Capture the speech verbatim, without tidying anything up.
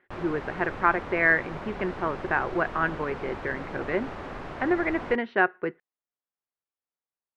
who was the head of product there, and he's going to tell us about what Envoy did during COVID. And then we're going to finish up with